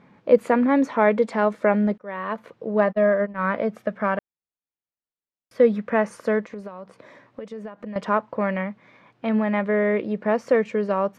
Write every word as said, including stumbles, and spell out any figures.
It's sometimes hard to tell from the graph whether or not it's the product. So you press search results, which is up in the top corner, and whenever you press search results,